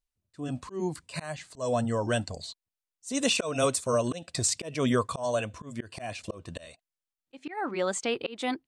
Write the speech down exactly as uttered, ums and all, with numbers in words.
to improve cash flow on your rentals. See the show notes for a link to schedule your call and improve your cash flow today. If you're a real estate agent,